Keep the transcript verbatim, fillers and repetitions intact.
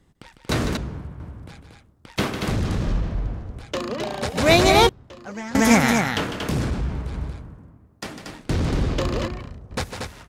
Bringing it around town.